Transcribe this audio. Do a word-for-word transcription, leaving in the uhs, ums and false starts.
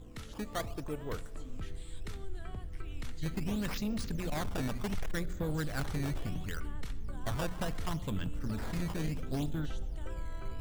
Keep up the good work. Nicodemus seems to be offering a pretty straightforward affirmation here. A heart-like compliment from his usually older